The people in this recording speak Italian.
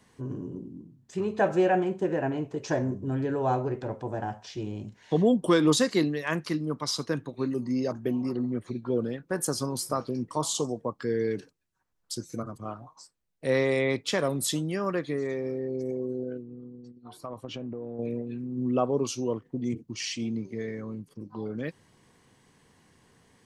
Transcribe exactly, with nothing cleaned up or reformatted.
mm, finita veramente, veramente, cioè non glielo auguri, però poveracci. Comunque, lo sai che il- anche il mio passatempo, quello di abbellire il mio furgone? Pensa, sono stato in Kosovo qualche settimana fa e c'era un signore che mm, stava facendo un lavoro su alcuni cuscini che ho in furgone